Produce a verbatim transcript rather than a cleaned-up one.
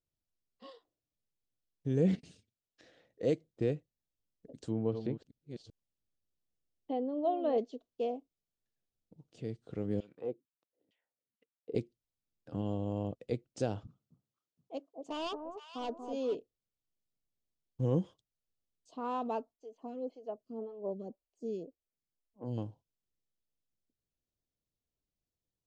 렉, 액, 대? 두 번씩? 되는 걸로 해줄게. 오케이, 그러면 액, 액, 어, 액자. 액자, 자지. 어? 자, 맞지? 자로 시작하는 거 맞지? 어,